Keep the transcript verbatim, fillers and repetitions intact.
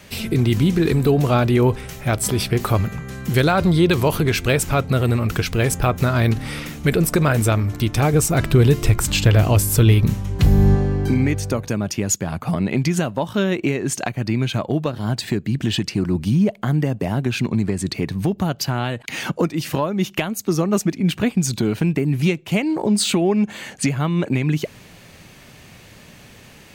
In die Bibel im Domradio, herzlich willkommen. Wir laden jede Woche Gesprächspartnerinnen und Gesprächspartner ein, mit uns gemeinsam die tagesaktuelle Textstelle auszulegen. Mit Doktor Matthias Berghorn. In dieser Woche, er ist akademischer Oberrat für biblische Theologie an der Bergischen Universität Wuppertal. Und ich freue mich ganz besonders, mit Ihnen sprechen zu dürfen, denn wir kennen uns schon. Sie haben nämlich